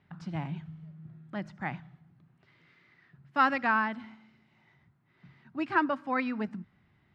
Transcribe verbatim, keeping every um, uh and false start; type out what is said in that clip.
today. Let's pray. Father God, we come before you with